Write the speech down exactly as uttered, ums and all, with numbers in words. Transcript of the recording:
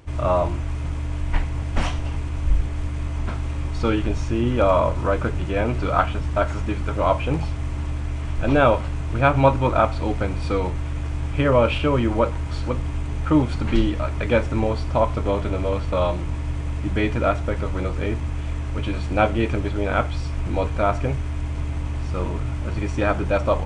Um, so you can see, uh, right click again to access, access these different options. And now we have multiple apps open, so here I'll show you what what proves to be, uh, I guess, the most talked about and the most um, debated aspect of Windows eight, which is navigating between apps, multitasking. So as you can see, I have the desktop